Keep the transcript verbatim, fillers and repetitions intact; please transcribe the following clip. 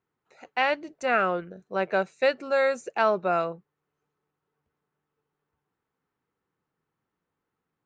Head down like a fiddler's elbow.